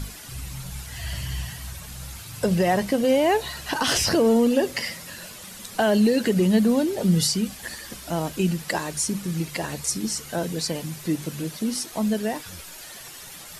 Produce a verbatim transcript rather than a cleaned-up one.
Werken weer, als gewoonlijk. Uh, leuke dingen doen, muziek, uh, educatie, publicaties. Uh, er zijn peuterbusjes onderweg.